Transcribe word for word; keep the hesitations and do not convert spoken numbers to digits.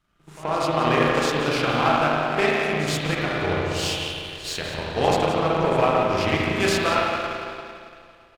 Faz um alerta sobre a chamada P E C dos precatórios. Se a proposta for aprovada do jeito que está,